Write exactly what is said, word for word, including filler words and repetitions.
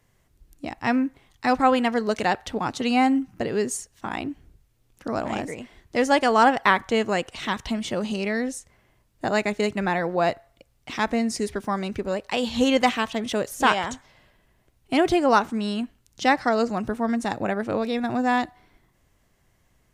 Yeah, I'm. I will probably never look it up to watch it again, but it was fine for what it was. I agree. There's like a lot of active like halftime show haters that like I feel like no matter what happens, who's performing, people are like, I hated the halftime show. It sucked. Yeah. And it would take a lot for me. Jack Harlow's one performance at whatever football game that was at.